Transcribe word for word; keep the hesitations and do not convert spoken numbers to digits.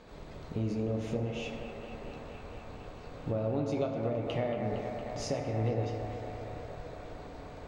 Easy, no finish. Well, once he got the red card in the second minute,